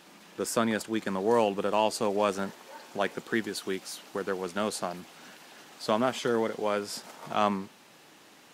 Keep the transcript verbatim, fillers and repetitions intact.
the sunniest week in the world, but it also wasn't like the previous weeks where there was no sun. So I'm not sure what it was. Um,